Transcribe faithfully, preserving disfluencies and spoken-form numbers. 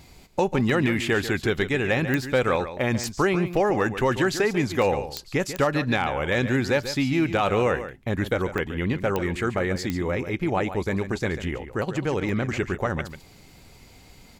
Open your new share certificate at Andrews Federal and spring forward toward your savings goals. Get started now at andrews f c u dot org. Andrews Federal Credit Union, federally insured by N C U A, A P Y equals annual percentage yield. For eligibility and membership requirements.